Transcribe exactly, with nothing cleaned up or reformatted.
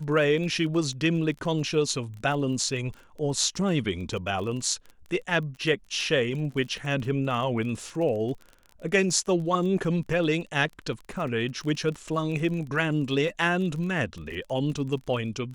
brain she was dimly conscious of balancing, or striving to balance, the abject shame which had him now in thrall, against the one compelling act of courage which had flung him grandly and madly on to the point of